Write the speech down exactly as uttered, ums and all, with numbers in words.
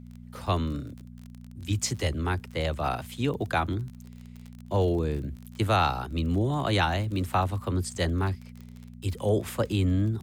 kom vi til Danmark, da jeg var fire år gammel. Og øh, det var min mor og jeg. Min far var kommet til Danmark et år forinden,